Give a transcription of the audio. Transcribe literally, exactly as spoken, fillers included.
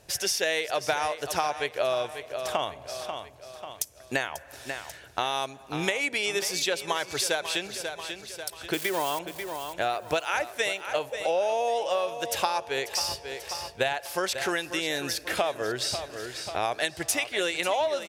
to say about the topic of tongues. Now, um, maybe this is just my perception. Could be wrong. Uh, but I think of all of the topics that First Corinthians covers, um, and particularly in all of